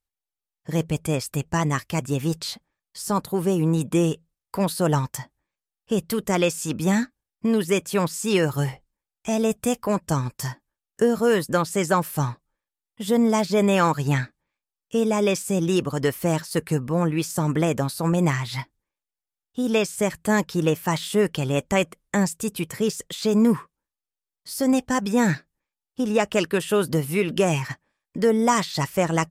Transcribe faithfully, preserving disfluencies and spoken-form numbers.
répétait Stepan Arkadievitch, sans trouver une idée consolante. Et tout allait si bien, nous étions si heureux. Elle était contente, heureuse dans ses enfants. Je ne la gênais en rien, et la laissais libre de faire ce que bon lui semblait dans son ménage. Il est certain qu'il est fâcheux qu'elle ait été institutrice chez nous. Ce n'est pas bien. Il y a quelque chose de vulgaire, de lâche à faire la